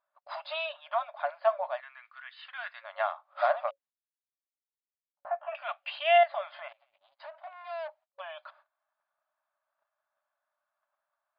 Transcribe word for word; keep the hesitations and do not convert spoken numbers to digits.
굳이 이런 관상과 관련된 글을 실어야 되느냐? 라는 특히 그 피해 선수의 이차 폭력을